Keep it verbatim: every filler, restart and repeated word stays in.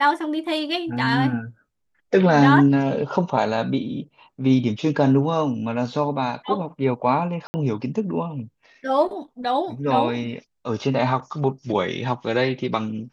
đâu xong đi thi cái trời ơi. À, tức là Đó. ờ, không phải là bị vì điểm chuyên cần đúng không, mà là do bà cúp Đúng, học nhiều quá nên không hiểu kiến thức đúng không? đúng, đúng, Đúng đúng. rồi, ở trên đại học có một buổi học ở đây thì bằng